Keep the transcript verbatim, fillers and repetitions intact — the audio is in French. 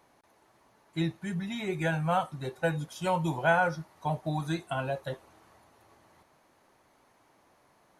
Il publie également des traductions d'ouvrages composés en latin.